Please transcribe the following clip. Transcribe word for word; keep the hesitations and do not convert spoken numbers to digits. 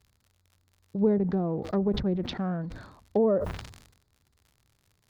where to go or which way to turn, or